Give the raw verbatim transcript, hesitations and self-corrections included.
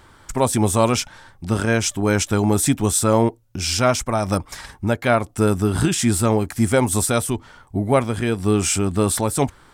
Nas próximas horas, de resto, esta é uma situação já esperada. Na carta de rescisão a que tivemos acesso, o guarda-redes da seleção